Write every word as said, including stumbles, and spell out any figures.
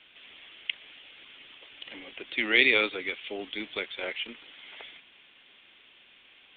And with the two radios, I get full duplex action.